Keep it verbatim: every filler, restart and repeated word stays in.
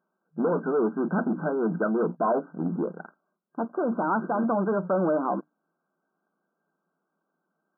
李梦慈也是，他比蔡英文比较没有包袱一点啦，他更想要煽动这个氛围，好吗？